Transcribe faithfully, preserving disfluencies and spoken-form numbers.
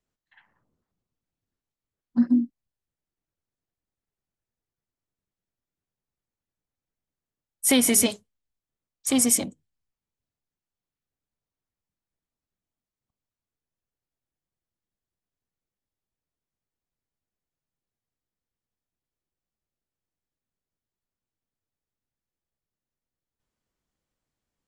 Ujú. Sí, sí, sí. Sí, sí, sí.